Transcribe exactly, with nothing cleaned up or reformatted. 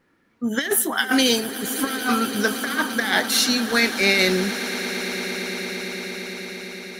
This, I mean, from the fact that she went in